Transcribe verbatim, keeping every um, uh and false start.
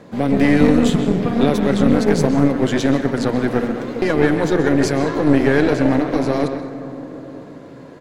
Bandidos, las personas que estamos en la oposición o que pensamos diferente. Y habíamos organizado con Miguel la semana pasada